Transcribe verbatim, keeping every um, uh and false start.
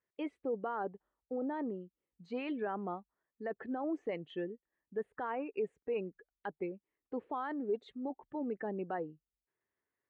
ਇਸ ਤੋਂ ਬਾਅਦ ਉਹਨਾਂ ਨੇ ਜੇਲ੍ਹ drama Lucknow central, the sky is pink ਅਤੇ ਤੂਫਾਨ ਵਿੱਚ ਮੁੱਖ ਭੂਮਿਕਾ ਨਿਭਾਈ।